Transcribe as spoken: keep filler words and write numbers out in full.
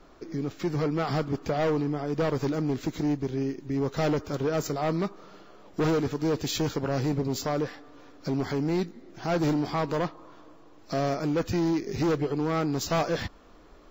ينفذها المعهد بالتعاون مع إدارة الأمن الفكري بوكالة الرئاسة العامة، وهي لفضيلة الشيخ إبراهيم بن صالح المحيميد. هذه المحاضرة التي هي بعنوان نصائح